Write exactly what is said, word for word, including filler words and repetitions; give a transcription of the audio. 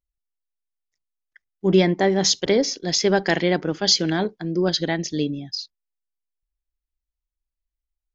Orientà després la seva carrera professional en dues grans línies.